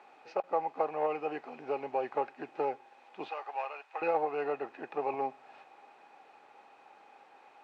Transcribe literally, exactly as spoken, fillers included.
ऐसा काम करने वाले का भी अकाली दल ने बाईकाट किया। तुसीं अखबारां 'च पढ़िया होवेगा डिकटेटर वालों